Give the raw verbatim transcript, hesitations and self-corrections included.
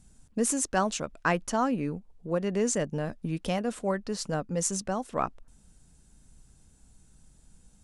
Missus Belthrop, I tell you what it is, Edna. You can't afford to snub Missus Belthrop.